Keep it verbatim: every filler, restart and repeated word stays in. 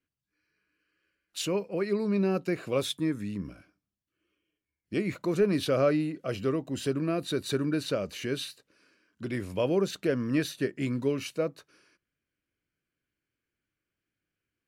Co o iluminátech vlastně víme? Jejich kořeny sahají až do roku sedmnáct set sedmdesát šest, kdy v bavorském městě Ingolstadt